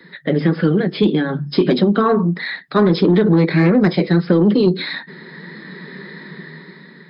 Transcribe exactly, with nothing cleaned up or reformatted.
Tại vì sáng sớm là chị chị phải trông con, con nhà chị mới được mười tháng mà chạy sáng sớm thì